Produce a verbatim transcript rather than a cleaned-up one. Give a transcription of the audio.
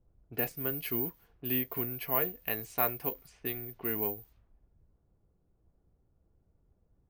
Desmond Choo, Lee Khoon Choy, and Santokh Singh Grewal.